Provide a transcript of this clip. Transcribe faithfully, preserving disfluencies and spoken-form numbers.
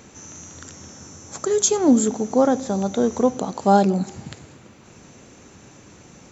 включи музыку город золотой группа аквариум